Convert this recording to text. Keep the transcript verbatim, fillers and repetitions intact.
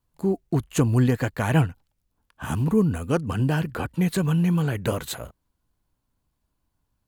को उच्च मूल्यका कारण हाम्रो नगद भण्डार घट्नेछ भन्ने मलाई डर छ।